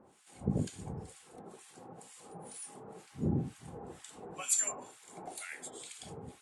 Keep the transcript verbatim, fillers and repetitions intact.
Let's go. Thanks.